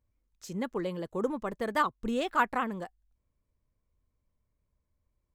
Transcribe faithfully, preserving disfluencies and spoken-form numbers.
சின்ன புள்ளைங்கள கொடும படுத்துறத அப்படியே காட்டுறானுங்க.